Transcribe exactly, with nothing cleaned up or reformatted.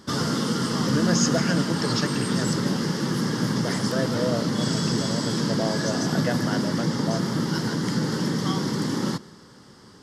انما السباحه انا كنت بشكل فيها السباحه، كنت بحبها اللي هو مره كده مره كده بقعد اجمع العمال في بعض.